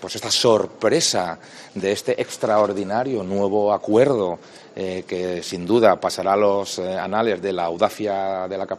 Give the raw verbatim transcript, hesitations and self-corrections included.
pues esta sorpresa de este extraordinario nuevo acuerdo eh, que sin duda pasará a los eh, anales de la audacia de la capital.